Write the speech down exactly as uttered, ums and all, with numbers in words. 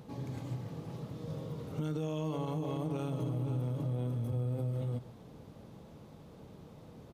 ندارد.